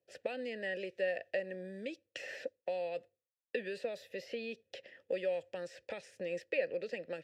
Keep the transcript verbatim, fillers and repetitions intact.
Spanien är lite en mix av U S As fysik och Japans passningsspel. Och då tänker man